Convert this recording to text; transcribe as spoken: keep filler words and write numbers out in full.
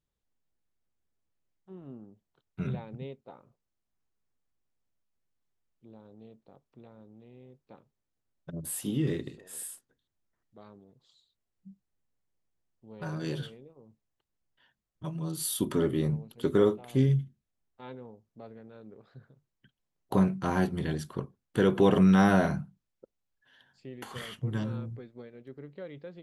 Mm, Mm, planeta, planeta, planeta. así Eso, es. vamos. A Bueno, ver, bueno. vamos súper bien. Vamos Yo creo empatados. que Ah, no, vas ganando. con... Ay, mira el score. Pero por nada. Sí, literal, Por por nada. nada. Pues bueno, yo creo que ahorita